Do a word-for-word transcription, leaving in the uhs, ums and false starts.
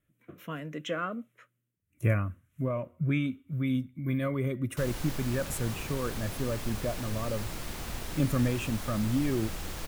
find the job. Yeah. Well, we we we know we we try to keep these episodes short, and I feel like we've gotten a lot of information from you.